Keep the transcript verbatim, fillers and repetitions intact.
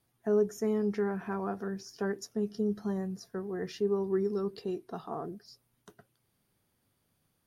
Alexandra, however, starts making plans for where she will relocate the hogs.